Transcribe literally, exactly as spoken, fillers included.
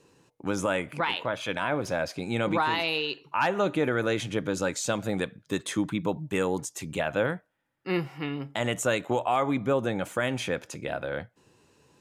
was like right. the question I was asking, you know, because right. I look at a relationship as like something that the two people build together. Mm-hmm. And it's like, well, are we building a friendship together?